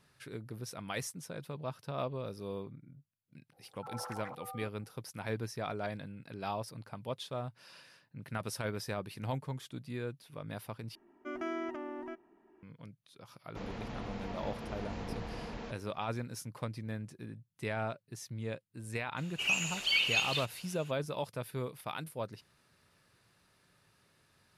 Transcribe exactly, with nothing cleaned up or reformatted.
gewiss am meisten Zeit verbracht habe. Also ich glaube insgesamt auf mehreren Trips ein halbes Jahr allein in Laos und Kambodscha. Ein knappes halbes Jahr habe ich in Hongkong studiert, war mehrfach in China und ach, alle möglichen anderen Länder, auch Thailand und so. Also Asien ist ein Kontinent, der es mir sehr angetan hat, der aber fieserweise auch dafür verantwortlich ist.